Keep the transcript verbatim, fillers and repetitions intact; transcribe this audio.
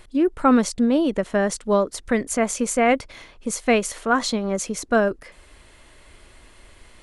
"You promised me the first waltz, Princess," he said, his face flushing as he spoke.